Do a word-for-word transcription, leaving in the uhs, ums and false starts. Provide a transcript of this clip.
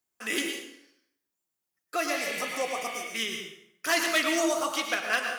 นี้ก็ยังเห็นทำตัวปกติดีใครจะไม่รู้ว่าเขาคิดแบบนั้น